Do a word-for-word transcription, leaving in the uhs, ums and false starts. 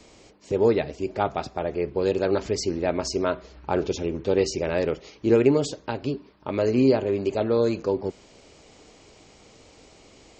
cebolla, es decir, capas, para que poder dar una flexibilidad máxima a nuestros agricultores y ganaderos. Y lo venimos aquí, a Madrid, a reivindicarlo y con...